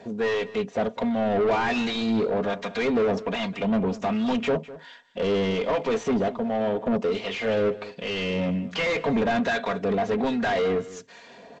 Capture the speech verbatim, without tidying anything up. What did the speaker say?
de Pixar como Wall-E o Ratatouille, esas por ejemplo me gustan mucho. Eh, o oh, pues sí, ya como, como te dije, Shrek, eh, que completamente de acuerdo, la segunda es